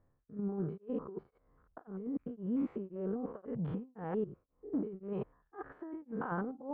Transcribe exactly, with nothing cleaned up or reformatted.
مجھے کچھ Tamil T V سیریلوں پر گھن آئی جن میں اکثر انسانوں کو